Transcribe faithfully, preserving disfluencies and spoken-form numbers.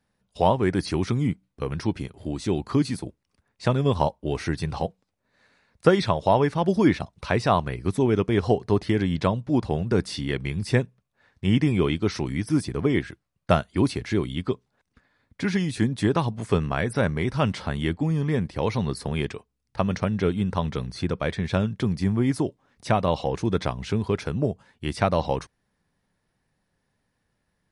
华为的求生欲。本文出品虎嗅科技组。向您问好，我是金涛。在一场华为发布会上，台下每个座位的背后都贴着一张不同的企业名签，你一定有一个属于自己的位置，但有且只有一个。这是一群绝大部分埋在煤炭产业供应链条上的从业者，他们穿着熨烫整齐的白衬衫，正襟危坐，恰到好处的掌声和沉默也恰到好处。